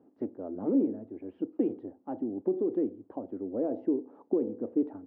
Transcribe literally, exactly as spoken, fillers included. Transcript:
这个能力呢，就是是对治啊，就我不做这一套，就是我要修过一个非常